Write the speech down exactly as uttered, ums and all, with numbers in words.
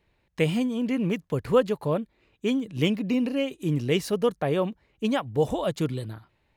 ᱛᱮᱦᱮᱧ ᱤᱧᱨᱮᱱ ᱢᱤᱫ ᱯᱟᱹᱴᱷᱩᱣᱟᱹ ᱡᱚᱠᱷᱚᱱ ᱤᱧ ᱞᱤᱝᱠᱰᱤᱱ ᱨᱮ ᱤᱧ ᱞᱟᱹᱭ ᱥᱚᱫᱚᱨ ᱛᱟᱭᱚᱢ ᱤᱧᱟᱹᱜ ᱵᱚᱦᱚᱜ ᱟᱹᱪᱩᱨ ᱞᱮᱱᱟ ᱾